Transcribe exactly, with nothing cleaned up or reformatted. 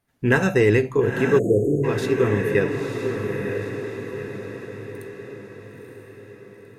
Nada de elenco o equipo creativo ha sido anunciado.